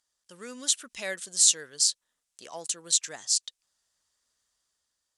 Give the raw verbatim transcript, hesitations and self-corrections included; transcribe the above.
The room was prepared for the service. The altar was dressed.